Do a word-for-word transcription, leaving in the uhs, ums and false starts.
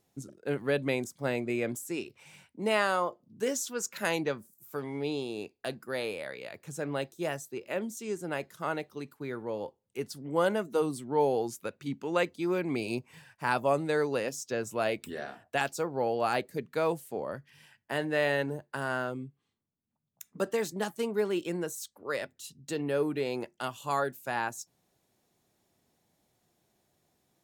Redmayne's playing the M C. Now, this was kind of, for me, a gray area, because I'm like, yes, the M C is an iconically queer role. It's one of those roles that people like you and me have on their list as like, yeah. that's a role I could go for. And then, um, but there's nothing really in the script denoting a hard, fast